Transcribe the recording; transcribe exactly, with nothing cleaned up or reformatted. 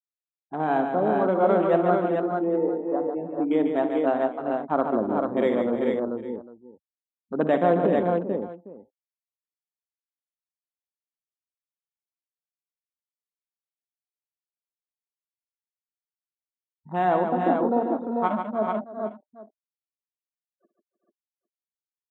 হ্যাঁ তাই মনে করো রিয়াল মাদ্রিদ চ্যাম্পিয়ন্স লিগের ম্যাচটা খারাপ লাগলো, হেরে গেল হেরে গেল ওটা দেখা হয়েছে দেখা হয়েছে হ্যাঁ ওটা আসলে